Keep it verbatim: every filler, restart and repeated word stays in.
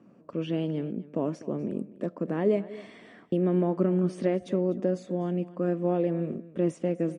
okruženjem, poslom i tako dalje. Imam ogromnu sreću da su oni koje volim pre svega